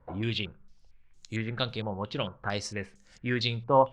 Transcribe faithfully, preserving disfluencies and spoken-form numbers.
友人。友人関係ももちろん大切です。友人と